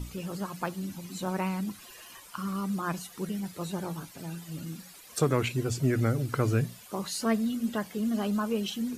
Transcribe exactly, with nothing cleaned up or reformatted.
jeho západní obzorem a Mars bude nepozorovatelný. Co další vesmírné úkazy? Posledním takým zajímavějším